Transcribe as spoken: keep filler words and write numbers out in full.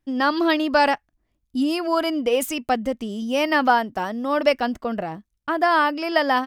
ನಮ್ ಹಣೀಬಾರ! ಈ ಊರಿನ್ ದೇಸೀ ಪದ್ಧತಿ ಏನವ ಅಂತ ನೋಡ್ಬೇಕ್ ಅಂದ್ಕೊಂಡ್ರ ಅದ ಆಗ್ಲಿಲ್ಲಲಾ.